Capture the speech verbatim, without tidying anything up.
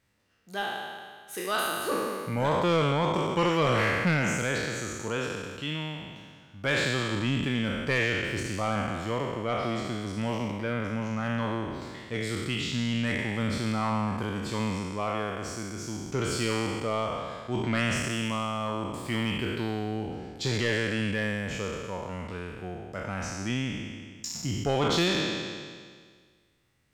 Да, съгласен. Моята, моята първа среща с корейското кино беше в годините ми на тежък фестивален позор, когато исках възможно да гледам възможно най-много екзотични, неконвенционални, нетрадиционни заглавия, да се, да се оттърся от, от мейнстрима, от филми като Ченгез един ден, нещо е такова, преди около петнайсет години и повече.